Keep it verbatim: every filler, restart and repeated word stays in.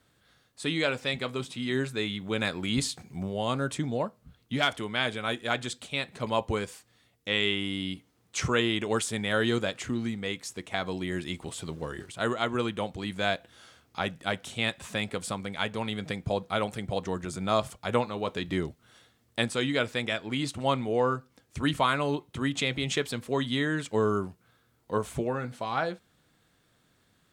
So you got to think of those two years, they win at least one or two more. You have to imagine. I, I just can't come up with a trade or scenario that truly makes the Cavaliers equals to the Warriors. I, I really don't believe that. I, I can't think of something. I don't even think Paul. I don't think Paul George is enough. I don't know what they do, and so you got to think at least one more, three final, three championships in four years, or or four and five.